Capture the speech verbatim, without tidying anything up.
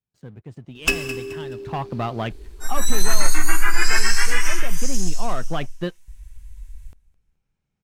So because at the end they kind of talk about like, okay, well, they, they end up getting the Ark, like the